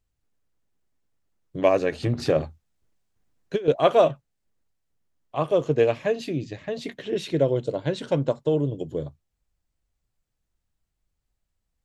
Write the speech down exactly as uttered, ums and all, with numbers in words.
맞아, 김치야. 그 아까 아까 그 내가 한식이지. 한식 클래식이라고 했잖아. 한식 하면 딱 떠오르는 거 뭐야?